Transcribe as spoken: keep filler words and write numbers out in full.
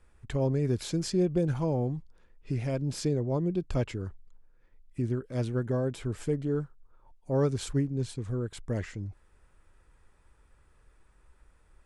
He told me that since he had been home, he hadn't seen a woman to touch her, either as regards her figure or the sweetness of her expression.